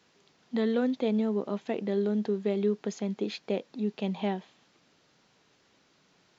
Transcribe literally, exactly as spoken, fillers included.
the loan tenure will affect the loan to value percentage that you can have